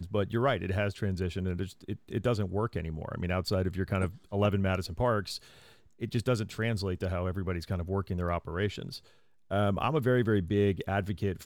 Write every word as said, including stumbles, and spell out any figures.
But you're right, it has transitioned, and it, just, it it doesn't work anymore. I mean, outside of your kind of eleven Madison Parks, it just doesn't translate to how everybody's kind of working their operations. Um, I'm a very, very big advocate